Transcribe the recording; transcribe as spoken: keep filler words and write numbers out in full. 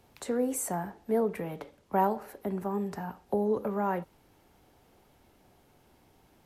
Teresa, Mildred, Ralph and Vonda all arrive.